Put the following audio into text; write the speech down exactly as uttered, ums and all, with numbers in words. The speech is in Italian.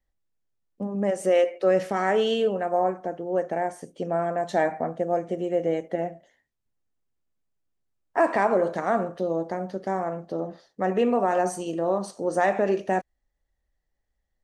Un mesetto e fai una volta, due, tre a settimana, cioè quante volte vi vedete? Ah, cavolo, tanto, tanto, tanto. Ma il bimbo va all'asilo? Scusa, è per il terzo.